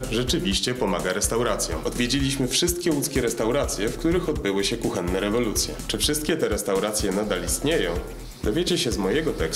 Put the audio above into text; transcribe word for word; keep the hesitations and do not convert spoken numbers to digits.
rzeczywiście pomaga restauracjom. Odwiedziliśmy wszystkie łódzkie restauracje, w których odbyły się kuchenne rewolucje. Czy wszystkie te restauracje nadal istnieją? Dowiecie się z mojego tekstu.